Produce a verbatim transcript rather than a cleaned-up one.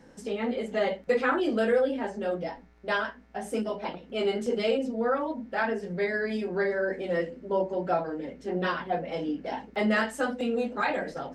Understand is that the county literally has no debt, not a single penny. And in today's world, that is very rare in a local government to not have any debt. And that's something we pride ourselves